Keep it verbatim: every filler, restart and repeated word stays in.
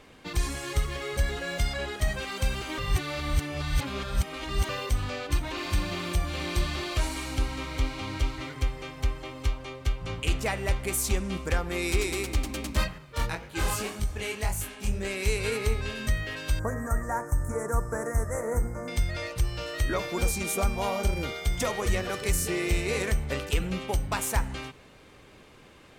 Ella la que siempre amé, a quien siempre lastimé, hoy no la quiero perder. Lo juro, sin su amor yo voy a enloquecer. El tiempo pasa